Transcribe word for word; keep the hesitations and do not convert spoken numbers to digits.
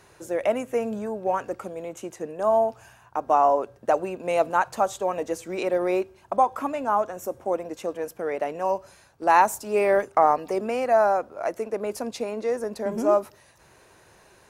Is there anything you want the community to know about that we may have not touched on, or just reiterate about coming out and supporting the Children's Parade? I know last year um, they made a, I think they made some changes in terms mm-hmm. of